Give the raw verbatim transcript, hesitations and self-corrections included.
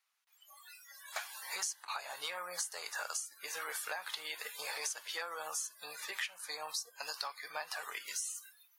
His pioneering status is reflected in his appearance in fiction films and documentaries.